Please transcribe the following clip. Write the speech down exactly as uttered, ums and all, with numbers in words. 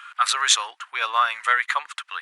As a result, we are lying very comfortably.